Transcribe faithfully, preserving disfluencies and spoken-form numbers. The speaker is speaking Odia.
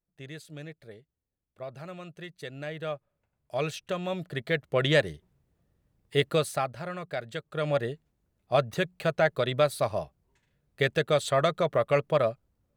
ତିରିଶ ମିନିଟ୍‌ରେ ପ୍ରଧାନମନ୍ତ୍ରୀ ଚେନ୍ନାଇର ଅଲ୍‍ଷ୍ଟମ୍ମ୍ କ୍ରିକେଟ୍ ପଡ଼ିଆରେ ଏକ ସାଧାରଣ କାର୍ଯ୍ୟକ୍ରମରେ ଅଧ୍ୟକ୍ଷତା କରିବା ସହ କେତେକ ସଡ଼କ ପ୍ରକଳ୍ପର